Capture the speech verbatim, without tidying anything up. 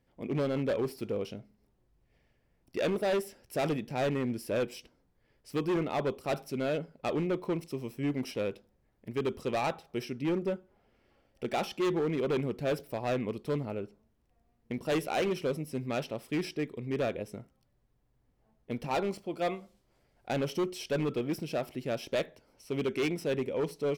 und untereinander auszutauschen. Die Anreise zahlen die Teilnehmenden selbst. Es wird ihnen aber traditionell eine Unterkunft zur Verfügung gestellt, entweder privat bei Studierenden, der Gastgeberuni oder in Hotels, Pfarrheimen oder Turnhallen. Im Preis eingeschlossen sind meist auch Frühstück und Mittagessen. Im Tagungsprogramm einer Stunde stände der wissenschaftliche Aspekt sowie der gegenseitige Austausch